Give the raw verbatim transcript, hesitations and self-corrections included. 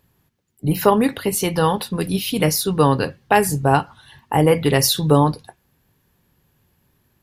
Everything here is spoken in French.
Les formules précédentes modifient la sous-bande passe-bas à l'aide de la sous-bande